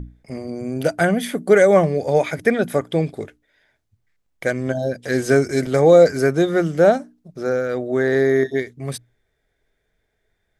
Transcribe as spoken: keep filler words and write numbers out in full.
مم، لا انا مش في الكوري قوي. هو هو حاجتين اللي اتفرجتهم كوري. كان ذا- اللي هو ذا ديفل ده، ذا ومس...